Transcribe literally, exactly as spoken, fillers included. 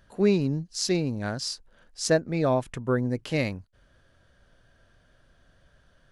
Queen, seeing us, sent me off to bring the king.